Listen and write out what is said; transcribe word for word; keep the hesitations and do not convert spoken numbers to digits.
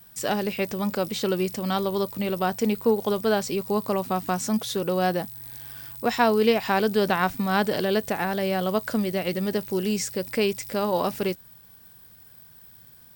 ah lix iyo tobanka bisha laba iyo tobnaad labada kun iyo labaatan iyo kow qodobadaas iyo kuwa kale oo faahfaahsan ku soo dhawaada waxaa weli xaaladooda caafimaad lala tacaalaya laba kamid ah ciidamada booliiska kaydka oo afar